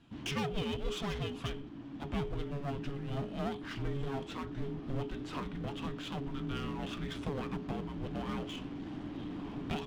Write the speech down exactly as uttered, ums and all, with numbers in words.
Tell her the same old thing about William Warren Junior Actually, I attacked him, or I didn't attack him, I attacked someone in there and I said he's fine, I'm bumming, what else?